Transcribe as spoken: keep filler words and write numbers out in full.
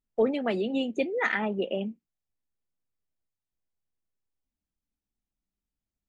Ủa nhưng mà diễn viên chính là ai vậy em?